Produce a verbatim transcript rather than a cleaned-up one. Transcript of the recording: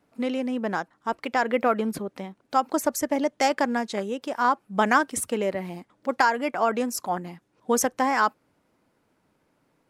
अपने लिए नहीं बनाते, आपके टारगेट ऑडियंस होते हैं। तो आपको सबसे पहले तय करना चाहिए कि आप बना किसके ले रहे हैं, वो टारगेट ऑडियंस कौन है। हो सकता है आप